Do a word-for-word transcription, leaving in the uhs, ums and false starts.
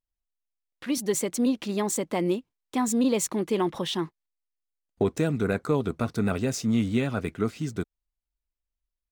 Plus de sept mille clients cette année, quinze mille escomptés l'an prochain. Au terme de l'accord de partenariat signé hier avec l'Office de